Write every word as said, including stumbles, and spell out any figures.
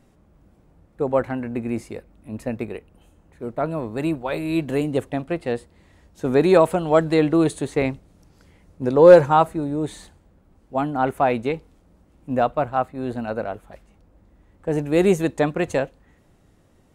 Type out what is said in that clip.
to about one hundred degrees here in centigrade. So, you are talking about a very wide range of temperatures. So, very often what they will do is to say in the lower half you use one alpha ij, in the upper half you use another alpha ij, because it varies with temperature.